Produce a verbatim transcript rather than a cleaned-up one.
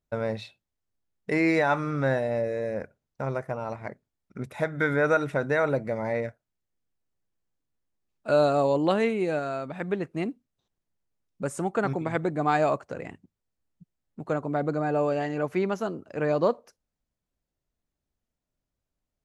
ماشي. ايه يا عم، آه، اقول لك انا على حاجة. بتحب الرياضة الفردية ولا الجماعية؟ أه والله، أه بحب الاتنين. بس ممكن اكون مم. بحب الجماعيه اكتر يعني. ممكن اكون بحب الجماعيه لو يعني لو في مثلا رياضات